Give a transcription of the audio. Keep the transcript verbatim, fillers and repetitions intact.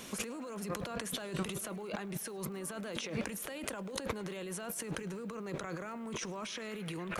После выборов депутаты ставят перед собой амбициозные задачи. Предстоит работать над реализацией предвыборной программы «Чувашия. Регион